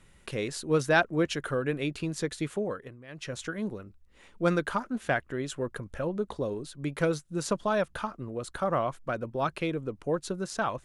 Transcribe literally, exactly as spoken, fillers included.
case was that which occurred in eighteen sixty-four in Manchester, England, when the cotton factories were compelled to close because the supply of cotton was cut off by the blockade of the ports of the South